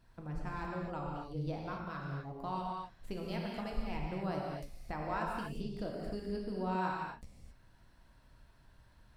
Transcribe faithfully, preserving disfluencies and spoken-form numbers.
ธรรมชาติโลกเรามีเยอะแยะมากมายแล้วก็สิ่งเหล่านี้มันก็ไม่แพงด้วยแต่ว่าสิ่งที่เกิดขึ้นก็คือว่า